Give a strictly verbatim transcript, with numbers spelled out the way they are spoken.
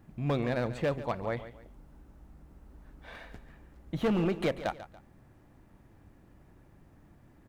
มึงเนี่ยต้องเชื่อกูก่อนไว้ไอ้เชื่อมึงไม่เก็ตอะ